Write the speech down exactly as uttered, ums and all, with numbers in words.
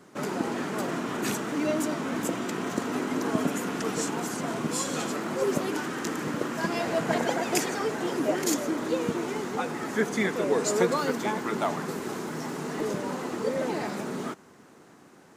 fifteen at the worst, ten to fifteen, put it that way.